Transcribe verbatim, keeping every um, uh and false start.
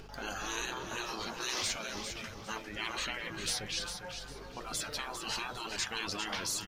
خلاصه از دانشگاه زنگ